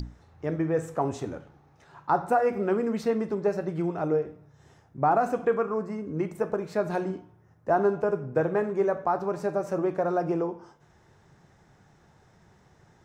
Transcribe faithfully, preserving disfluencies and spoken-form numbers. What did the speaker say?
M B B S counsellor. आजचा एक नवीन विषय मी तुमच्यासाठी घेऊन आलो आहे. बारा सप्टेंबर रोजी नीटची परीक्षा झाली. त्यानंतर दरम्यान गेल्या पाच वर्षाचा सर्वे करायला गेलो